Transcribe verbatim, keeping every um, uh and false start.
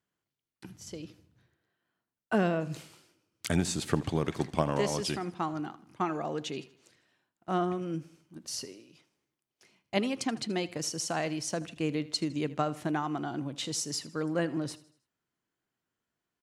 let's see. Uh, and this is from Political Ponerology. This is from Ponerology. Um, let's see. Any attempt to make a society subjugated to the above phenomenon, which is this relentless